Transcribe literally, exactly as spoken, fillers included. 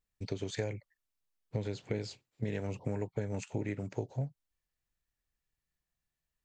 social. Entonces, pues miremos cómo lo podemos cubrir un poco.